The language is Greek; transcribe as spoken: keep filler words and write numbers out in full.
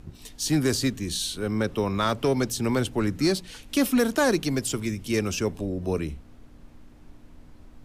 σύνδεσή της με το ΝΑΤΟ, με τις Ηνωμένες Πολιτείες και φλερτάρει και με τη Σοβιετική Ένωση όπου μπορεί.